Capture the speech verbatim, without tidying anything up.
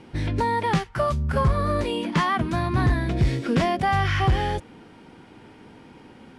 まだここにあるまま触れたはず